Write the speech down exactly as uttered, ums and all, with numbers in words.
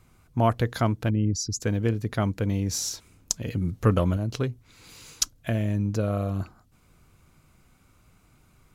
MarTech companies, sustainability companies, um, predominantly. And uh,